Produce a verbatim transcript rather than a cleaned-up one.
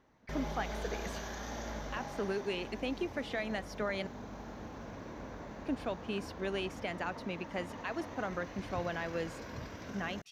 complexities. Absolutely. Thank you for sharing that story. And control piece really stands out to me because I was put on birth control when I was nineteen.